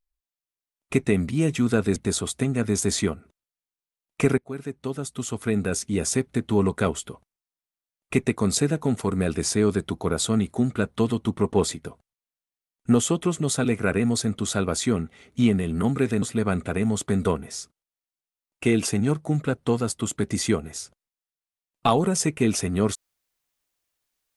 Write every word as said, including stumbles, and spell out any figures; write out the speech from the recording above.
Que te envíe ayuda desde te sostenga desde Sión. Que recuerde todas tus ofrendas y acepte tu holocausto. Que te conceda conforme al deseo de tu corazón y cumpla todo tu propósito. Nosotros nos alegraremos en tu salvación y en el nombre de nos levantaremos pendones. Que el Señor cumpla todas tus peticiones. Ahora sé que el Señor